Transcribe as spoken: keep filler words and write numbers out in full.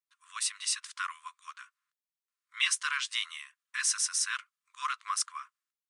восемьдесят второго года. Место рождения – СССР, город Москва.